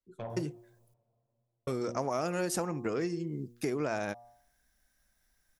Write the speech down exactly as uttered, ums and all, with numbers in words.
Không. Ừ, ông ở đó sáu năm rưỡi, kiểu là